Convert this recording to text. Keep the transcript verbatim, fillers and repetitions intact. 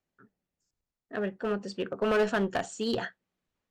A ver, ¿cómo te explico? Como de fantasía.